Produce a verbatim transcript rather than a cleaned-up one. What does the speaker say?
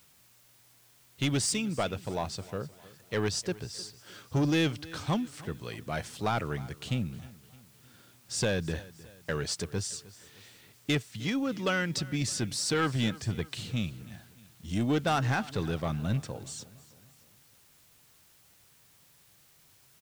He was seen by the philosopher Aristippus, who lived comfortably by flattering the king. Said Aristippus, "If you would learn to be subservient to the king, you would not have to live on lentils."